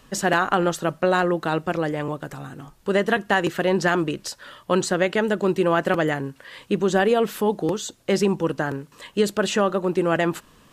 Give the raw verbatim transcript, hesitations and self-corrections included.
serà el nostre Pla Local per la Llengua Catalana. Poder tractar diferents àmbits on saber que hem de continuar treballant i posar-hi el focus és important i és per això que continuarem